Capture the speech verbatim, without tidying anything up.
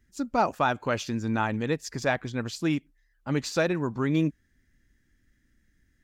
It's about five questions in nine minutes because hackers never sleep. I'm excited. We're bringing